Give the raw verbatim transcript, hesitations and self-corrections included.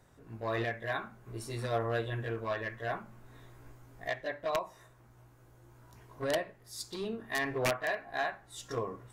boiler drum. This is our horizontal boiler drum. At the top, where steam and water are stored.